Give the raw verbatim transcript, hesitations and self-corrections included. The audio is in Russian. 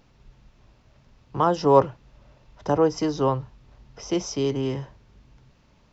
мажор второй сезон все серии